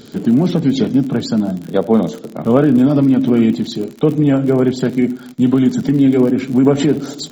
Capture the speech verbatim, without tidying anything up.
Ты можешь отвечать? Нет, профессионально. Я понял, что это. Говори, не надо мне твои эти все. Тот мне говорит всякие небылицы, ты мне говоришь. Вы вообще